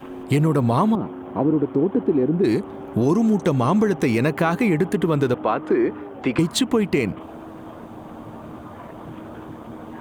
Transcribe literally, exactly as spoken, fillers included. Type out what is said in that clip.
என்னோட மாமா அவரோட தோட்டத்திலிருந்து ஒரு மூட்டை மாம்பழத்தை எனக்காக எடுத்துட்டு வந்ததை பார்த்து திகைச்சு போயிட்டேன்.